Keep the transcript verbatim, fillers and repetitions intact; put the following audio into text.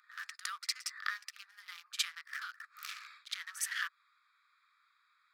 and adopted and given the name Jenna Cook. Jenna was a happy